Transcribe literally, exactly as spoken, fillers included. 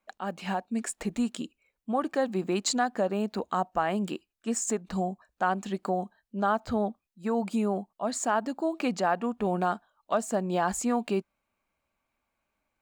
आध्यात्मिक स्थिति की मुड़कर विवेचना करें तो आप पाएंगे कि सिद्धों, तांत्रिकों, नाथों, योगियों और साधकों के जादू टोना और सन्यासियों के